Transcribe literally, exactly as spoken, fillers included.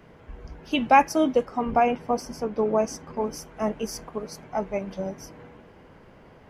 He battled the combined forces of the West Coast and East Coast Avengers.